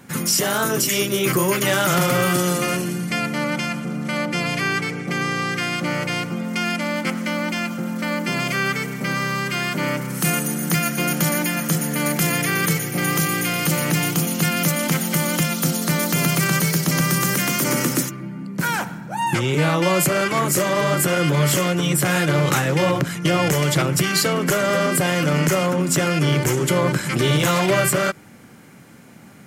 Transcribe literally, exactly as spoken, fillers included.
想起你姑娘。你要我怎么做怎么说你才能爱我，要我唱几首歌才能够将你捕捉，你要我怎